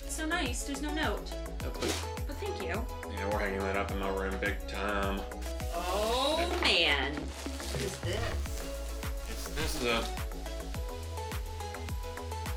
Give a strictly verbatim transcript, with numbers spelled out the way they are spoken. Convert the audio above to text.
It's so nice. There's no note. No clue. But thank you. Yeah, we're hanging that up in my room big time. Oh, man. What is this? It's, this is a